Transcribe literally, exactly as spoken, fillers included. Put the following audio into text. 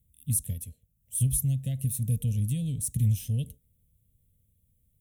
искать их. Собственно, как я всегда тоже и делаю, скриншот